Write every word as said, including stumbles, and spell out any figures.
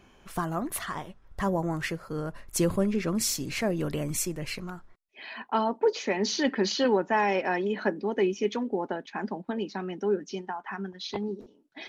珐琅彩它往往是和结婚这种喜事儿有联系的，是吗？呃，不全是，可是我在呃一很多的一些中国的传统婚礼上面都有见到他们的身影。